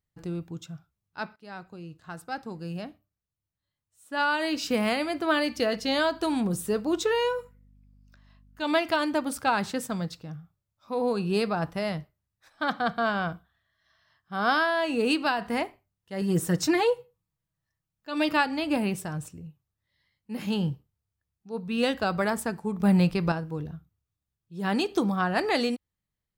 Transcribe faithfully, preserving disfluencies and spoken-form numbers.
हुए पूछा, अब क्या कोई खास बात हो गई है? सारे शहर में तुम्हारे चर्चे हैं और तुम मुझसे पूछ रहे हो? कमलकांत अब उसका आशय समझ गया। हो ये बात है। हाँ हाँ हाँ हाँ यही बात है। क्या ये सच नहीं? कमलकांत ने गहरी सांस ली। नहीं, वो बियर का बड़ा सा घूंट भरने के बाद बोला, यानी तुम्हारा नलिनी